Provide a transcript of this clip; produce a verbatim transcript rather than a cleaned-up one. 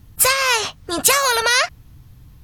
在，你叫我了吗？